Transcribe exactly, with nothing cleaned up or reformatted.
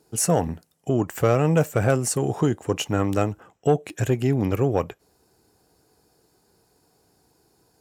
Nilsson, ordförande för hälso- och sjukvårdsnämnden och regionråd.